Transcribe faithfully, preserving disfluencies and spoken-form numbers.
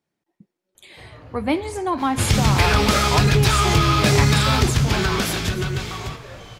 Revenge is not my style.